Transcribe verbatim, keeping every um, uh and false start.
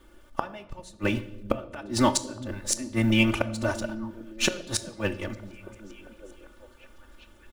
I may possibly, but that is not certain, send in the enclosed letter. Show it to Sir William.